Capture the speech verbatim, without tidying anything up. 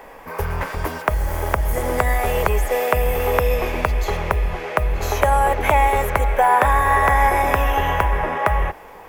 Sharp as goodbye.